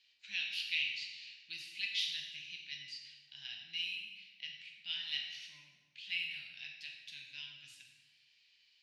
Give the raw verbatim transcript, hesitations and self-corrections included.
crouch gait with flexion at the hip and uh, knee and bilateral plano adductor valgusum.